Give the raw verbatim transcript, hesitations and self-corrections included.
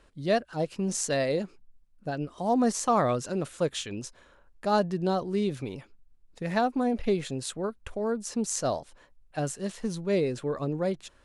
Yet I can say that in all my sorrows and afflictions, God did not leave me. To have my impatience work towards himself, as if his ways were unrighteous.